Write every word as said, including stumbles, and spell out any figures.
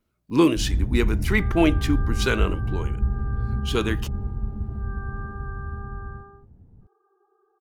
lunacy that we have a three point two percent unemployment. So they're